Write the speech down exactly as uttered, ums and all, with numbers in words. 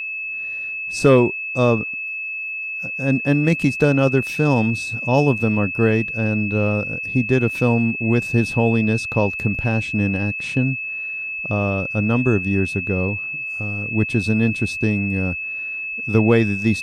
So, uh, and and Mickey's done other films. All of them are great. And uh, he did a film with His Holiness called Compassion in Action uh, a number of years ago, uh, which is an interesting, uh, the way that these